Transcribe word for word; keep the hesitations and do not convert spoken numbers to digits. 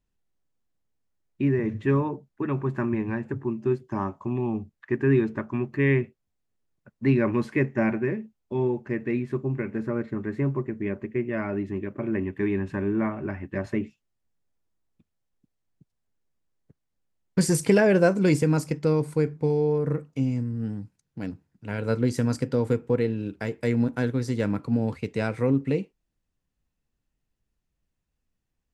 Y de hecho, bueno, pues también a este punto está como, ¿qué te digo? Está como que, digamos que tarde o que te hizo comprarte esa versión recién, porque fíjate que ya dicen que para el año que viene sale la, la G T A seis. Pues es que la verdad lo hice más que todo fue por, em, bueno, la verdad lo hice más que todo fue por el, hay, hay un- algo que se llama como G T A Roleplay,